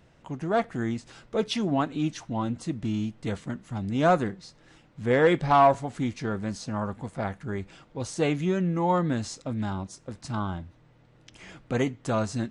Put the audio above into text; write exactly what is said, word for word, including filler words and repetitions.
directories, but you want each one to be different from the others. Very powerful feature of Instant Article Factory, will save you enormous amounts of time. But it doesn't